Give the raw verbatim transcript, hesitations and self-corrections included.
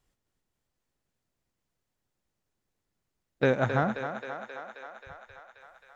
Eh, ajá.